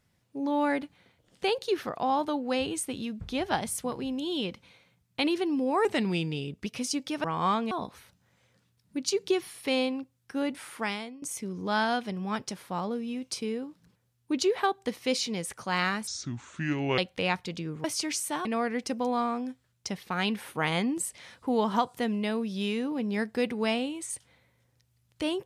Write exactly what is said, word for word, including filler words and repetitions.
Lord, thank you for all the ways that you give us what we need, and even more than we need, because you give us wrong health. Would you give Finn good friends who love and want to follow you too? Would you help the fish in his class who feel like, like they have to do just yourself in order to belong, to find friends who will help them know you and your good ways? Thank